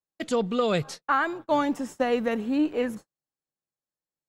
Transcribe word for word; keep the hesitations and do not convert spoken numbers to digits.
it or blow it? I'm going to say that he is